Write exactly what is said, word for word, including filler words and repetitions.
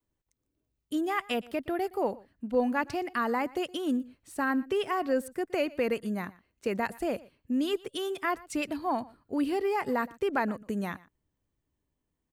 ᱤᱧᱟᱹᱜ ᱮᱴᱠᱮᱴᱚᱬᱮ ᱠᱚ ᱵᱚᱸᱜᱟ ᱴᱷᱮᱱ ᱟᱞᱟᱭᱛᱮ ᱤᱧ ᱥᱟᱹᱱᱛᱤ ᱟᱨ ᱨᱟᱹᱥᱠᱟᱹᱛᱮᱭ ᱯᱮᱨᱮᱡ ᱤᱧᱟ ᱪᱮᱫᱟᱜ ᱥᱮ ᱱᱤᱛ ᱤᱧ ᱟᱨ ᱪᱮᱫ ᱦᱚᱸ ᱩᱭᱦᱟᱹᱨ ᱨᱮᱭᱟᱜ ᱞᱟᱹᱠᱛᱤ ᱵᱟᱹᱱᱩᱜ ᱛᱤᱧᱟ ᱾